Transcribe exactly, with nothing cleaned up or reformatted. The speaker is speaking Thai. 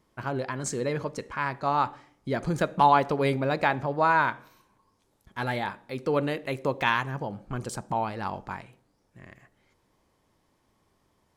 นะครับหรืออ่านหนังสือได้ไม่ครบเจ็ดภาคก็อย่าเพิ่งสปอยตัวเองมาแล้วกันเพราะว่าอะไรอ่ะไอตัวไอตัวการ์ดนะครับผมมันจะสปอยเราไปนะ